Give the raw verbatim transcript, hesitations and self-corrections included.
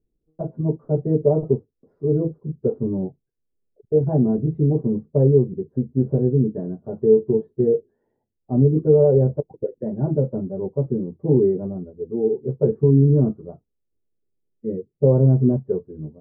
その過程と、あと、それを作ったその、オッペンハイマー自身もそのスパイ容疑で追及されるみたいな過程を通して、アメリカがやったことは一体何だったんだろうかというのを問う映画なんだけど、やっぱりそういうニュアンスが、えー、伝わらなくなっちゃうというのが、